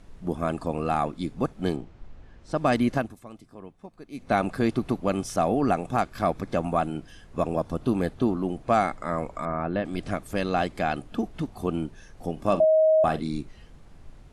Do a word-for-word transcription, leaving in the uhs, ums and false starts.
บุหารของลาวอีกบทหนึ่งสบายดีท่านผู้ฟังที่เคารพพบกันอีกตามเคยทุกๆวันเสาร์หลังภาคข่าวประจำวันหวังว่าพ่อตู้แม่ตู้ลุงป้าอาวอาและมิตรแฟนรายการทุกๆคนคงพร้อมสบายดี